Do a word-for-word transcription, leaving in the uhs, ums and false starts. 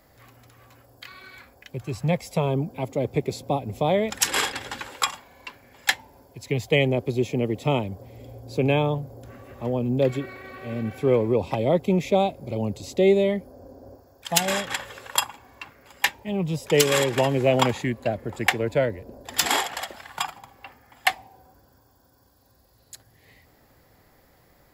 But this next time, after I pick a spot and fire it, it's going to stay in that position every time. So now I want to nudge it and throw a real high arcing shot, but I want it to stay there. Fire it, and it'll just stay there as long as I want to shoot that particular target.